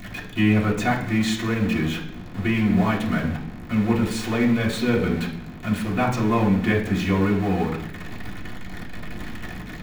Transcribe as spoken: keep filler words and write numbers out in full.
Ye have attacked these strangers, being white men, and would have slain their servant, and for that alone death is your reward.